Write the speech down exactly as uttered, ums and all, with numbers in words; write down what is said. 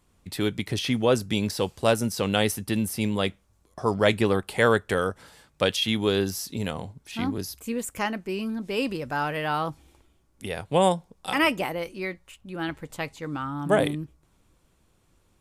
to it because she was being so pleasant, so nice. It didn't seem like her regular character, but she was, you know, she well, was. She was kind of being a baby about it all. Yeah, well, and I, I get it. You're you want to protect your mom, right? And...